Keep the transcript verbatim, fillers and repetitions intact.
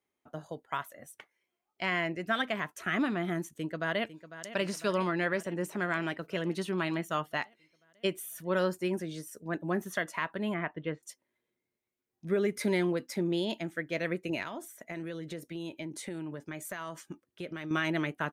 the whole process. And it's not like I have time on my hands to think about it, think about it but I just feel a little more nervous. And this time around, I'm like, okay, let me just remind myself that it's one of those things where you just, when, once it starts happening, I have to just really tune in with to me and forget everything else and really just be in tune with myself, get my mind and my thoughts